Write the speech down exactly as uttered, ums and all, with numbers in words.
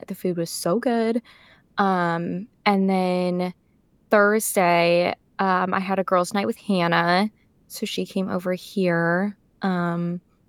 The food was so good. Um, and then Thursday, um, I had a girls' night with Hannah, so she came over here. Um,